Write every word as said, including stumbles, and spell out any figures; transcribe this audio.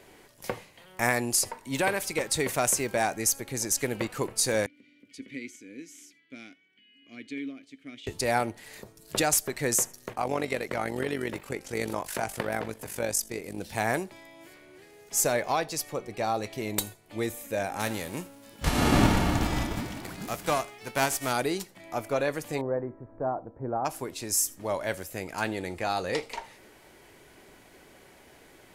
And you don't have to get too fussy about this because it's going to be cooked to, to pieces, but I do like to crush it down just because I want to get it going really, really quickly and not faff around with the first bit in the pan. So I just put the garlic in with the onion. I've got the basmati. I've got everything ready to start the pilaf, which is, well, everything, onion and garlic.